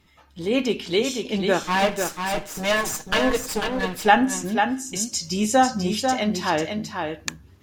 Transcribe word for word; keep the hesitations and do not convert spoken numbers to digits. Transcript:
Lediglich, Lediglich in bereits, bereits mehr angezogenen Pflanzen, Pflanzen ist dieser nicht enthalten. enthalten.